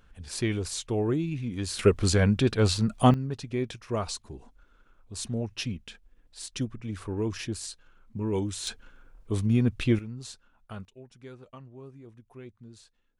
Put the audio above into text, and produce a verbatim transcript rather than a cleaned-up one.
In Celia's story, he is represented as an unmitigated rascal, a small cheat, stupidly ferocious, morose, of mean appearance, and altogether unworthy of the greatness